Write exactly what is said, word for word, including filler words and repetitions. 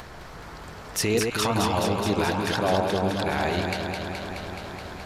Zuerst Kanal, die Lenkrad-Umdrehung.